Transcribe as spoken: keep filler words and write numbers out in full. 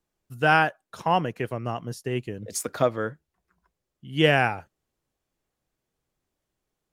that comic, if I'm not mistaken. It's the cover. Yeah.